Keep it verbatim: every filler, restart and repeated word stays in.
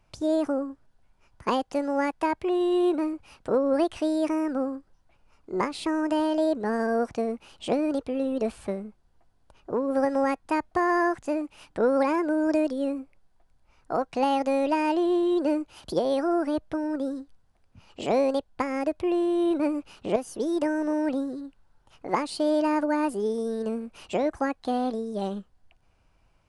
Pierrot, prête-moi ta plume pour écrire un mot. Ma chandelle est morte, je n'ai plus de feu. Ouvre-moi ta porte pour l'amour de Dieu. Au clair de la lune, Pierrot répondit: je n'ai pas de plume, je suis dans mon lit. Va chez la voisine, je crois qu'elle y est.